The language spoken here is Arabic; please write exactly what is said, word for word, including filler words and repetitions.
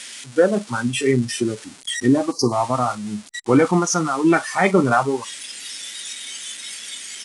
خد بالك ما عنديش اي مشكله فيه. اللعبه بتبقى عباره عن ايه؟ وليكن مثلا اقول لك حاجه ونلعبها.